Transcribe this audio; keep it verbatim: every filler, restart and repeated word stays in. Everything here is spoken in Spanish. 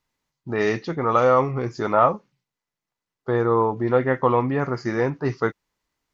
De hecho, que no la habíamos mencionado, pero vino aquí a Colombia residente y fue